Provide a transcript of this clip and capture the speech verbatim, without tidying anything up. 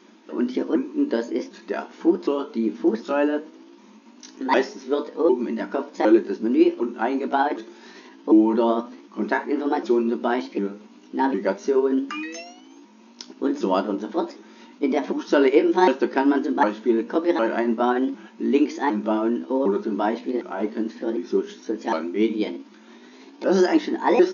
Und hier unten, das ist der Fußer, die Fußsäule. Meistens wird oben in der Kopfzeile das Menü unten eingebaut. Oder Kontaktinformationen zum Beispiel, Navigation und so weiter und so fort. In der Fußsäule ebenfalls, da kann man zum Beispiel Copyright einbauen, Links einbauen oder zum Beispiel Icons für die sozialen Medien. Das ist eigentlich schon alles.